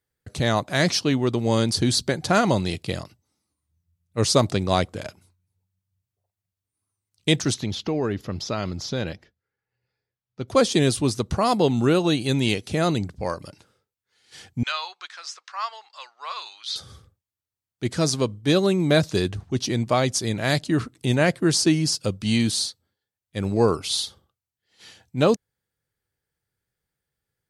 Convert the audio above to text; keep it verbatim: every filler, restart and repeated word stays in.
account actually were the ones who spent time on the account or something like that. Interesting story from Simon Sinek. The question is, was the problem really in the accounting department? No, because the problem arose because of a billing method which invites inaccur- inaccuracies, abuse, and worse. Note